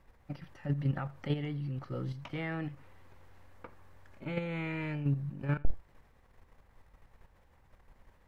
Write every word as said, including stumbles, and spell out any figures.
Minecraft has been updated. You can close it down. And uh,